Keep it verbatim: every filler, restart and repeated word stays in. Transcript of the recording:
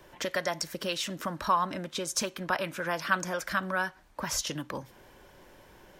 Trick identification from palm images taken by infrared handheld camera, questionable.